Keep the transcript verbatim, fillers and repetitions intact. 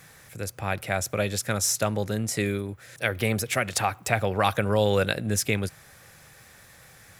for this podcast, but I just kind of stumbled into our games that tried to talk, tackle rock and roll, and, and this game was